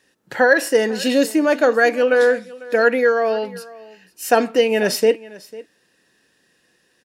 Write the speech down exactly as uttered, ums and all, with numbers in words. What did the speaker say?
person. She just seemed like a regular thirty-year-old something in a city.